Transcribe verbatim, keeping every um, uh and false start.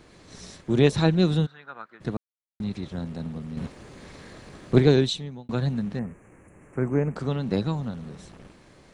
우리의 삶의 우선순위가 바뀔 때 일이 일어난다는 겁니다. 우리가 열심히 뭔가를 했는데 결국에는 그거는 내가 원하는 거였어요.